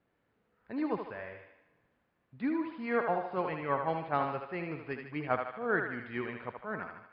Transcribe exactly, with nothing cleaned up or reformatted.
And you will say, do here also in your hometown the things that we have heard you do in Capernaum.